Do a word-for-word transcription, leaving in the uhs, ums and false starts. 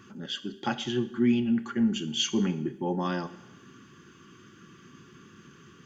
with patches of green and crimson swimming before my eyes.